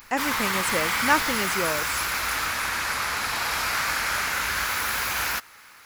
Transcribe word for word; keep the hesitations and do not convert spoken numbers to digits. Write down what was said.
Everything is his, nothing is yours.